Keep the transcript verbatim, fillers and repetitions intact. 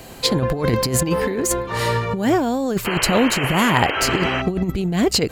aboard a Disney cruise? Well, if we told you that, it wouldn't be magic,